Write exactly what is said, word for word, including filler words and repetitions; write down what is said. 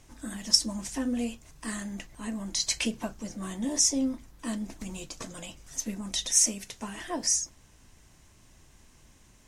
I had a small family and I wanted to keep up with my nursing, and we needed the money as we wanted to save to buy a house.